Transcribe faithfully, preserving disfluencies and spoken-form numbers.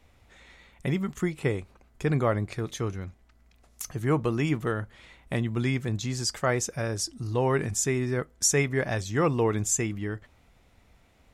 and even pre-K, kindergarten children. If you're a believer and you believe in Jesus Christ as Lord and Savior, Savior as your Lord and Savior,